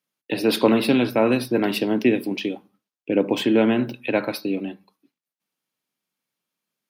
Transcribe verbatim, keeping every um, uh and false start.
Es desconeixen les dades de naixement i defunció, però possiblement era castellonenc.